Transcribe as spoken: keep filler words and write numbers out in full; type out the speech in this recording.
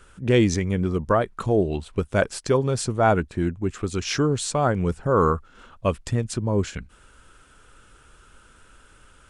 gazing into the bright coals with that stillness of attitude which was a sure sign with her of tense emotion.